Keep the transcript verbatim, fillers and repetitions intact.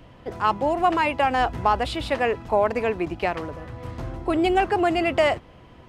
അപൂർവമായിട്ടാണ് വധശിക്ഷകൾ കോടതികൾ വിധിക്കാറുള്ളത്. കുഞ്ഞുങ്ങൾക്ക് മുന്നിലിട്ട്